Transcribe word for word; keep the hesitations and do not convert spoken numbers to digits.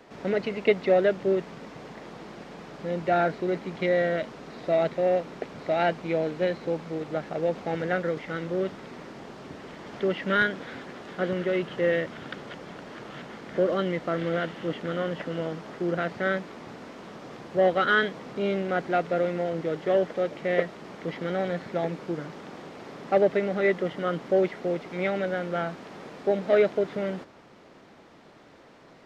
اما چیزی که جالب بود در صورتی که ساعت ها ساعت یازده صبح بود و هوا کاملا روشن بود، دشمن از اونجایی که قرآن می‌فرماید دشمنان شما کور هستند، واقعا این مطلب برای ما اونجا جا افتاد که دشمنان اسلام کورند. هواپیماهای دشمن فوج فوج می آمدند و بمب‌های خودشون